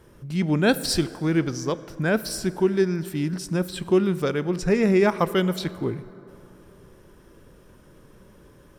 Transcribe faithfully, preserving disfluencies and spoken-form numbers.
جيبوا نفس الكويري بالظبط، نفس كل الفيلدز، نفس كل الفاريبلز، هي هي حرفيا نفس الكويري.